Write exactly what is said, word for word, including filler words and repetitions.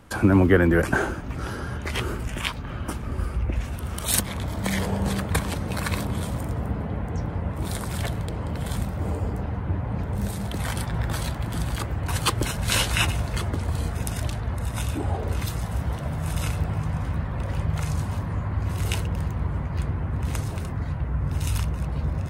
and then we'll get into it.